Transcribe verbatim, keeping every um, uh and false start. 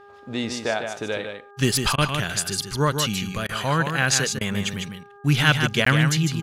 these stats today. This podcast is brought to you by Hard Asset Management. We have the guaranteed